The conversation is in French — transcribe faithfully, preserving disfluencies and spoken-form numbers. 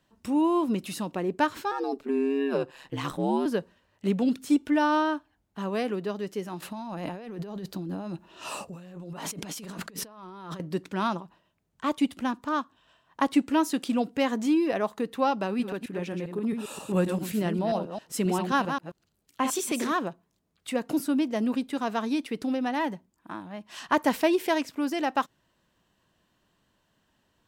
Pauvre, mais tu sens pas les parfums non plus, euh, la rose, les bons petits plats. Ah ouais, l'odeur de tes enfants, ouais, ouais, l'odeur de ton homme. Ouais, bon, bah, c'est pas si grave que ça, hein, arrête de te plaindre. Ah, tu te plains pas. Ah, tu plains ceux qui l'ont perdu, alors que toi, bah oui, toi, tu l'as jamais connu. Ouais, donc finalement, euh, c'est moins grave. Ah si, c'est grave. Tu as consommé de la nourriture avariée, tu es tombé malade. Ah, ouais. Ah, t'as failli faire exploser l'appart.